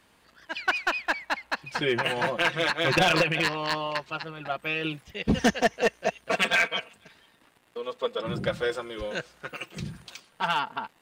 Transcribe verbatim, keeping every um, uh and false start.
Sí, como, pues dale, amigo, pásame el papel. Unos pantalones cafés, amigo.